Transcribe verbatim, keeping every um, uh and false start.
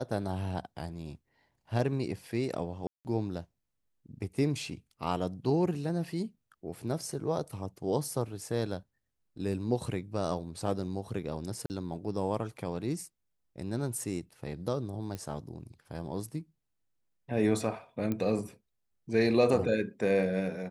انا ه- يعني هرمي افيه او هقول جملة بتمشي على الدور اللي انا فيه، وفي نفس الوقت هتوصل رسالة للمخرج بقى او مساعد المخرج او الناس اللي موجودة ورا الكواليس ان انا نسيت، فيبدأوا ان هم يساعدوني. فاهم قصدي؟ ايوه صح، فهمت قصدي. زي اللقطة طب. بتاعت